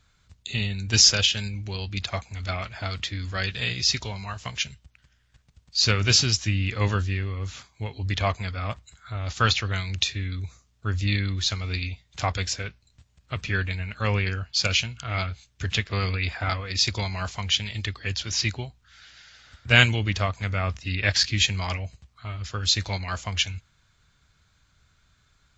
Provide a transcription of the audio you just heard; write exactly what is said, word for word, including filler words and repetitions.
In this session, we'll be talking about how to write a S Q L M R function. So this is the overview of what we'll be talking about. Uh, first, we're going to review some of the topics that appeared in an earlier session, uh, particularly how a S Q L M R function integrates with S Q L. Then we'll be talking about the execution model uh, for a S Q L M R function.